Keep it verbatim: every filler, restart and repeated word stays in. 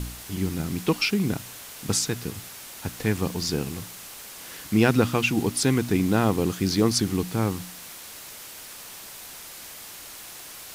עליונה, מתוך שינה, בסתר, הטבע עוזר לו. מיד לאחר שהוא עוצם את עיניו על חזיון סבלותיו,